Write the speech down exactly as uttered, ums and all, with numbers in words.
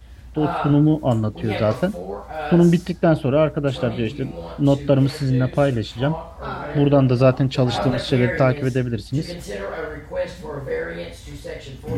O sunumu anlatıyor zaten. Sunum bittikten sonra arkadaşlar diyor işte notlarımı sizinle paylaşacağım. Buradan da zaten çalıştığımız şeyleri takip edebilirsiniz.